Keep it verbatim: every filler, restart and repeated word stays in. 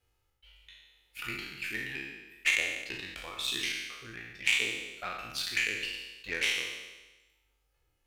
Friedrich Wilhelm entstammte dem preußisch-holländischen Adelsgeschlecht Derschel.